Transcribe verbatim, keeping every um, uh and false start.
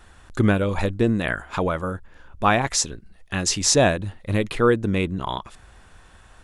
Kumeto had been there, however, by accident, as he said, and had carried the maiden off.